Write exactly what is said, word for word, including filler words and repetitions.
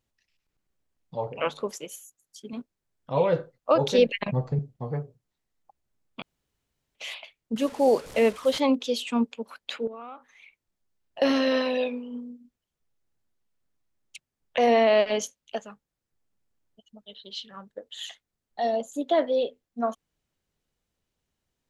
Ok. Genre, je trouve que c'est stylé. Ah ouais, Ok, ok, ben, ok, ok. du coup, euh, prochaine question pour toi. Euh, euh, attends, laisse-moi réfléchir un peu. Euh, si t'avais... Non,